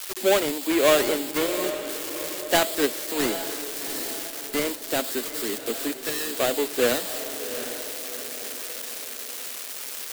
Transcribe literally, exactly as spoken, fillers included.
This morning we are in James chapter three. James chapter three. So please turn your Bibles there.